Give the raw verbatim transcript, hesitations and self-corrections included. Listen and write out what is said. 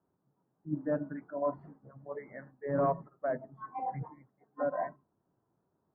He then recovers his memory and thereafter battles to defeat Hitler and